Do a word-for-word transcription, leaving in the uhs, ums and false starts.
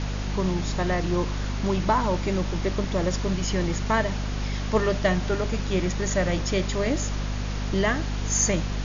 con un salario muy bajo, que no cumple con todas las condiciones para. Por lo tanto, lo que quiere expresar ahí Checho es la C.